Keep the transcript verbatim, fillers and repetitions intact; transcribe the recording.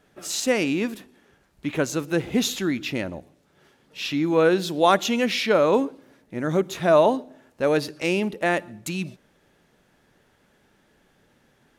saved because of the History Channel. She was watching a show in her hotel that was aimed at de-